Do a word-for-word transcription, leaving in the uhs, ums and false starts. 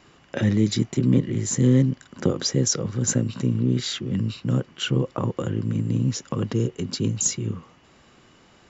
A legitimate reason to obsess over something which will not throw out A remaining order against you.